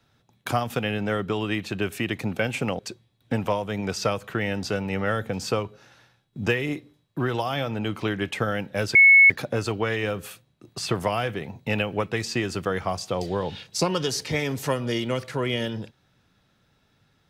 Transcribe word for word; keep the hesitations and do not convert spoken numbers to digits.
confident in their ability to defeat a conventional involving the South Koreans and the Americans. So they rely on the nuclear deterrent as a, as a way of surviving in a, what they see as a very hostile world. Some of this came from the North Korean